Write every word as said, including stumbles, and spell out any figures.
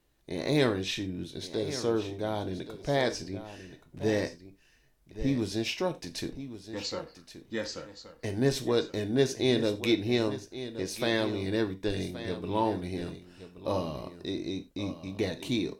in Aaron's shoes instead of serving God in the capacity that he was instructed to. He was instructed to. Yes, sir. And this what and this ended up getting him, his family, and everything that belonged to him. Uh, it, it, it, he got killed.